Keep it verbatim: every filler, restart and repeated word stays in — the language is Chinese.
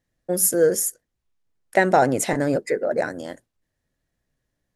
公司担保你才能有这个两年。